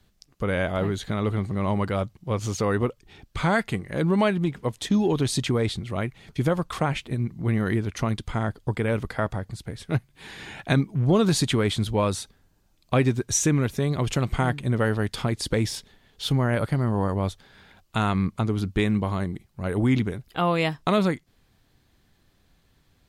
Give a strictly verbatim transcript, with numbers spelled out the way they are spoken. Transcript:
But uh, I was kind of looking at them going, oh my God, what's the story? But parking, it reminded me of two other situations, right? If you've ever crashed in when you're either trying to park or get out of a car parking space, right? And um, one of the situations was, I did a similar thing. I was trying to park in a very, very tight space somewhere out. I can't remember where it was. Um, and there was a bin behind me, right? A wheelie bin. Oh, yeah. And I was like,